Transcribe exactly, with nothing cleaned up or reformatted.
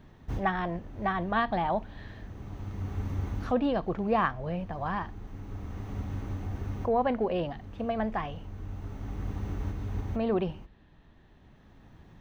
นานนานมากแล้วเขาดีกับกูทุกอย่างเว้ยแต่ว่ากูว่าเป็นกูเองอะที่ไม่มั่นใจไม่รู้ดิ